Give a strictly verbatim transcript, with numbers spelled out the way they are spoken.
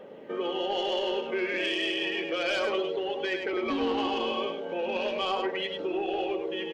L'envie vers son éclat, comme un ruisseau qui